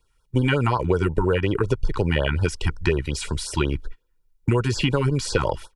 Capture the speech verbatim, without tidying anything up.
We know not whether Baretti or the pickle man has kept Davies from sleep, nor does he know himself,